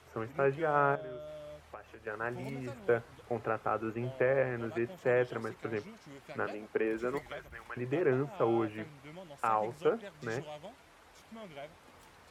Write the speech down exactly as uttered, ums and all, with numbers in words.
São estagiários, faixa de analista, contratados internos, etcétera. Mas, por exemplo, na minha empresa eu não faço nenhuma liderança hoje alta, né?